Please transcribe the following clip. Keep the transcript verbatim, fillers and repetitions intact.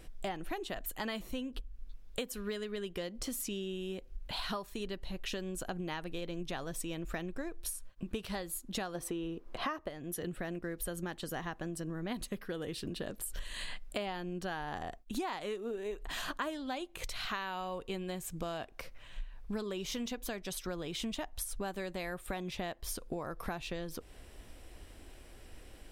and friendships. And I think it's really, really good to see healthy depictions of navigating jealousy in friend groups, because jealousy happens in friend groups as much as it happens in romantic relationships. And uh, yeah, it, it, I liked how in this book, relationships are just relationships, whether they're friendships or crushes